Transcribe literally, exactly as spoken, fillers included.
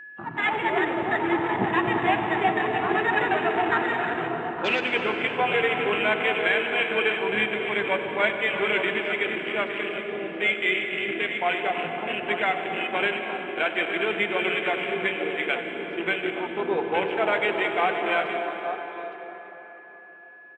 অন্যদিকে দক্ষিণবঙ্গের এই বন্যাকে ম্যানমেড বলে অভিহিত করে গত কয়েকদিন ধরে ডিবিসিকে বিশ্বাস এই ইস্যুতে পাল্টা মুখ্যমন্ত্রীকে আক্রমণ করেন রাজ্যের বিরোধী দলনেতা শুভেন্দু অধিকারী। শুভেন্দুর বক্তব্য, বর্ষার আগে যে কাজ হয়ে আছে